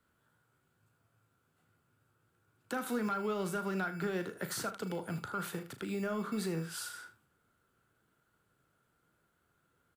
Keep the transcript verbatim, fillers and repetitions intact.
Definitely my will is definitely not good, acceptable, and perfect, but you know whose is?